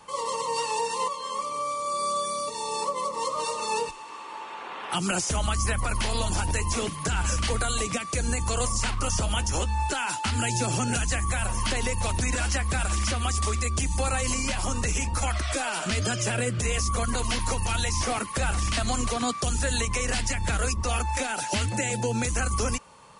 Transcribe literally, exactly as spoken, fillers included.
আমরা সমাজ র্যাপার কলম হাতে যোদ্ধা কোটাল লিগা কেমনে করো ছাত্র সমাজ হত্যা আমরাই যখন রাজাকার তাইলে কতই রাজাকার সমাজ বইতে কি পড়াইলি এখন দেখি খটকা মেধা ছাড়ে দেশ গণ্ড মূর্খ পালে সরকার এমন গণতন্ত্রের লিগেই রাজাকার ওই দরকার হলতে আইব মেধার ধ্বনি